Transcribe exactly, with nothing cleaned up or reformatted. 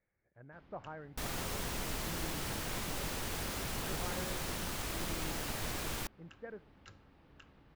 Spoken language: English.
And that's the hiring process. Instead of